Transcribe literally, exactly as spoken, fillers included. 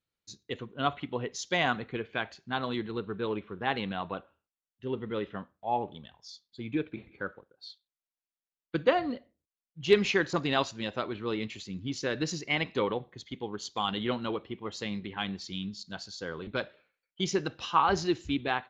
if enough people hit spam, it could affect not only your deliverability for that email, but deliverability from all emails. So you do have to be careful with this. But then Jim shared something else with me I thought was really interesting. He said, this is anecdotal because people responded. You don't know what people are saying behind the scenes necessarily. But he said the positive feedback